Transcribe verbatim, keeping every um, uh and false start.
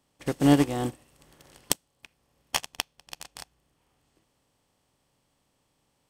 Tripping it again.